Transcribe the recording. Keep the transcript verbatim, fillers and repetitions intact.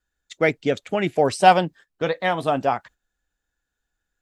Great gifts twenty-four seven. Go to Amazon dot com.